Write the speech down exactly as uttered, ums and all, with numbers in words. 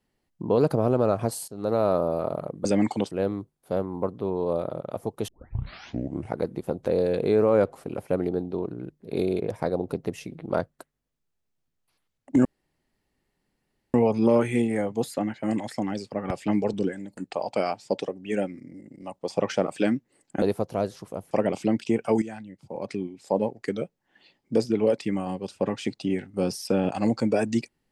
بقول لك يا معلم، انا حاسس ان انا زمان كنا افلام فاهم برضو، آه، افك الشغل والحاجات دي. فانت ايه رايك في الافلام اليومين دول؟ ايه حاجه ممكن تمشي معاك؟ والله بص، انا كمان اصلا عايز اتفرج على افلام برضو، لان كنت قاطع فتره كبيره م- ما بتفرجش على افلام. انا بقالي فتره عايز اشوف اتفرج على افلام كتير قوي يعني في اوقات الفضاء وكده. بس دلوقتي ما بتفرجش كتير. بس آه، انا ممكن بقى اديك